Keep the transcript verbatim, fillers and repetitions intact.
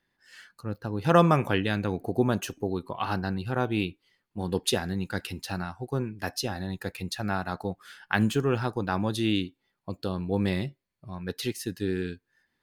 그렇다고 혈압만 관리한다고 그것만 쭉 보고 있고 아 나는 혈압이 뭐 높지 않으니까 괜찮아 혹은 낮지 않으니까 괜찮아 라고 안주를 하고 나머지 어떤 몸의 어, 매트릭스들을